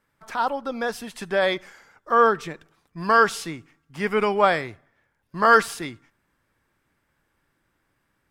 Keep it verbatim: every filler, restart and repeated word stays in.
I titled the message today, Urgent, Mercy, Give It Away. Mercy.